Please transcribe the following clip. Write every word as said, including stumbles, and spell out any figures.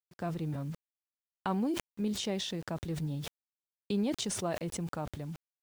века времен. А мы — мельчайшие капли в ней. И нет числа этим каплям.